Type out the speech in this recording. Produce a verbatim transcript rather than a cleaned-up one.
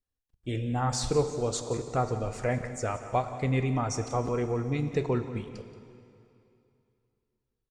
Il nastro fu ascoltato da Frank Zappa che ne rimase favorevolmente colpito.